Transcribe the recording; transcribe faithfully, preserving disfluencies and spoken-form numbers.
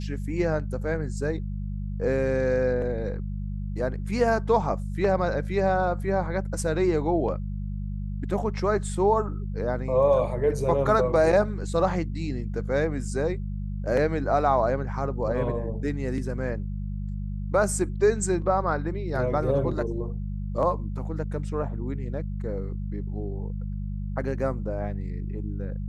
فيها، انت فاهم ازاي؟ آه يعني فيها تحف، فيها م- فيها فيها حاجات اثريه جوه، بتاخد شويه صور يعني اه حاجات زمان بتفكرك بقى وكده. بايام صلاح الدين، انت فاهم ازاي؟ ايام القلعه وايام الحرب وايام اه الدنيا دي زمان. بس بتنزل بقى معلمي يعني لا بعد ما تاخد جامد لك، والله. اه تاخد لك كام صوره حلوين هناك، آه، بيبقوا حاجه جامده يعني.